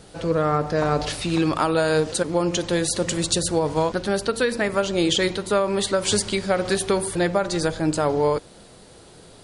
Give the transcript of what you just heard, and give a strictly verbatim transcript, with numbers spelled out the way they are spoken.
Teatr, film, ale co łączy, to jest oczywiście słowo. Natomiast to, co jest najważniejsze i to, co myślę wszystkich artystów najbardziej zachęcało,